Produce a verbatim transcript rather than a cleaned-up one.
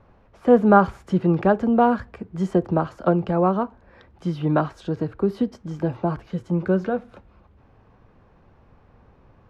seize mars, Stephen Kaltenbach. dix-sept mars, On Kawara. dix-huit mars, Joseph Kosuth. dix-neuf mars, Christine Kozlov.